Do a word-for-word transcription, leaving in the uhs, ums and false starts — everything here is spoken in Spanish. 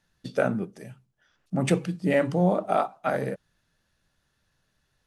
Visitándote. Mucho tiempo a, a,